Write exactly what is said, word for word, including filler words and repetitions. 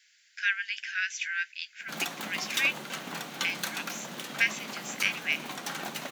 Currently, cars drive in from Victoria Street and drops passengers anywhere.